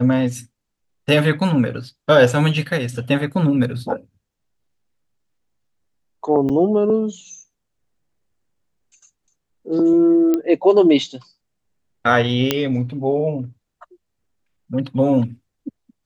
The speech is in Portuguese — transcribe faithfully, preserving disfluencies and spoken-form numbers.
Mas tem a ver com números. Ó, essa é uma dica extra, tem a ver com números. Com números. Hum, economista. Aí, muito bom, muito bom.